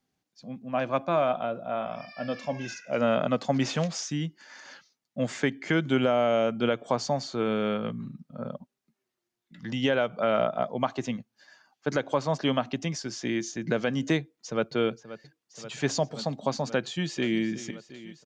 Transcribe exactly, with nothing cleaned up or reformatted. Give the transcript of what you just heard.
on n'arrivera pas à, à, à, notre ambi- à, à notre ambition si on fait que de la, de la croissance euh, euh, liée à la, à, à, au marketing. En fait, la croissance liée au marketing, c'est, c'est, c'est de la vanité. Ça va te, ça va te, ça si va tu fais cent pour cent de croissance là-dessus, c'est, c'est, c'est,